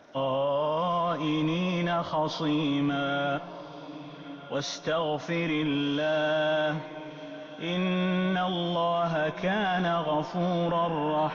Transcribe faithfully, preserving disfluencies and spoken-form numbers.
خائنين خصيما واستغفر الله إن الله كان غفورا رحيما.